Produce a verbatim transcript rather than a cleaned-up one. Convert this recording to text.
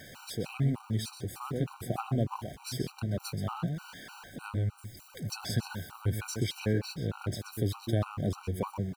zur Vereinbarkeit international. Das ist festgestellt, als wir versucht haben, also wir wollen